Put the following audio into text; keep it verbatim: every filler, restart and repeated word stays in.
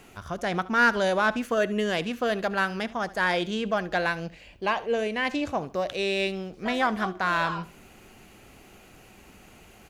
เข้าใจมากๆเลยว่าพี่เฟิร์นเหนื่อยพี่เฟิร์นกำลังไม่พอใจที่บอลกำลังละเลยหน้าที่ของตัวเองไม่ยอมทำตาม